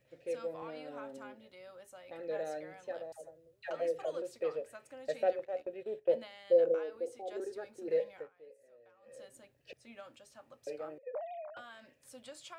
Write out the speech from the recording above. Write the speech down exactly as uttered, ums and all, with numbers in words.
So if all you have time to do is like mascara and lips, at least put a lipstick on, because that's going to change everything. And then I always suggest doing something in your eyes, so balance it, like, so you don't just have lipstick on. Um, so just try